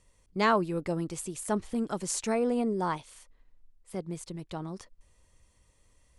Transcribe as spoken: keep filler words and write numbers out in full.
"Now you are going to see something of Australian life," said Mister MacDonald.